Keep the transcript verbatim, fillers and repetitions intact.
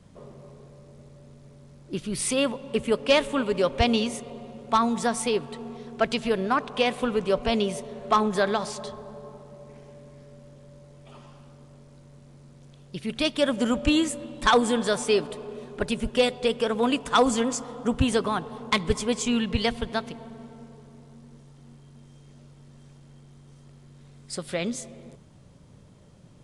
If you save, if you're careful with your pennies, pounds are saved. But if you're not careful with your pennies, pounds are lost. If you take care of the rupees, thousands are saved. But if you care, take care of only thousands, rupees are gone, and with which you will be left with nothing. So friends,